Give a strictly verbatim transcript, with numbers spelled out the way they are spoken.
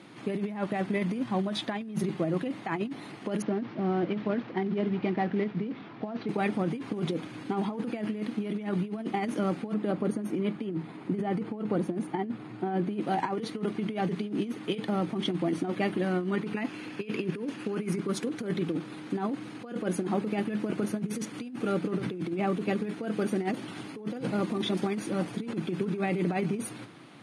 Here we have calculated the how much time is required. Okay, time, person, uh, efforts, and here we can calculate the cost required for the project. Now how to calculate? Here we have given as uh, four uh, persons in a team. These are the four persons, and uh, the uh, average productivity of the team is eight uh, function points. Now calculate uh, multiply eight into four is equals to thirty-two. Now per person, how to calculate per person? This is team pro productivity. We have to calculate per person as total uh, function points uh, three hundred fifty-two divided by this